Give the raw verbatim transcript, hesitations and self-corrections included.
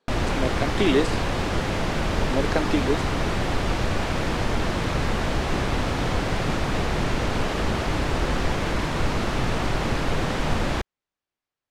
mercantiles, mercantiles,